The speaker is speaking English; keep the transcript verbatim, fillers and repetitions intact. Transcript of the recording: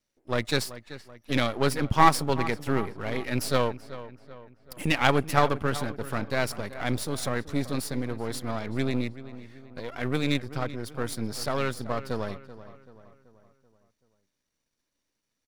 like just, you know, it was impossible to get through, right? And so, and I would tell the person at the front desk, like, I'm so sorry, please don't send me to voicemail. I really need, I really need to talk to this person. The seller is about to, like,